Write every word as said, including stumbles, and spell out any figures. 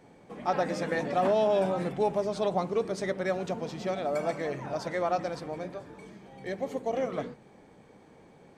Hasta que se me trabó, me pudo pasar solo Juan Cruz, pensé que perdía muchas posiciones, la verdad que la saqué barata en ese momento. Y después fue correrla.